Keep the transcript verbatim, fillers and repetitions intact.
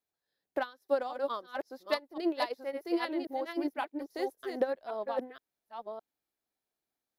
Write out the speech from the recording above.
transfer of arms. So strengthening licensing and enforcement practices under uh,